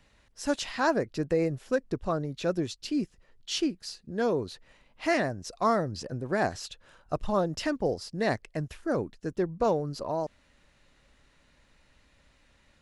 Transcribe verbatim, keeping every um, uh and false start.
Such havoc did they inflict upon each other's teeth, cheeks, nose, hands, arms, and the rest, upon temples, neck, and throat, that their bones all